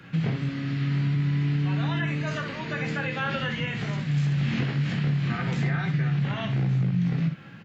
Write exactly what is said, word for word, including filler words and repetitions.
Madonna, che cosa brutta che sta arrivando da dietro. Mano bianca. No.